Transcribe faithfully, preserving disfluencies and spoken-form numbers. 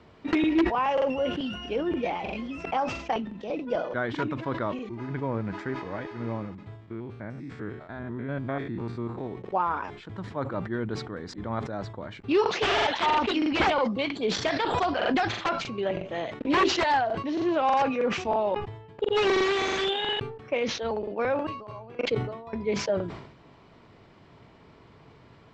Why would he do that? He's El Segundo. Guys, shut the fuck up. We're gonna go on a trip, alright? We're gonna go on a blue fancy trip, and we're gonna invite people to the cold. Why? Shut the fuck up. You're a disgrace. You don't have to ask questions. You can't talk. You get no bitches. Shut the fuck up. Don't talk to me like that. You shut. This is all your fault. Okay, so where are we going? We should go on this um.